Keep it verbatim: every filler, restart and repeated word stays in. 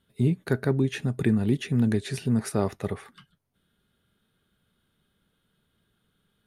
И, как обычно, при наличии многочисленных соавторов.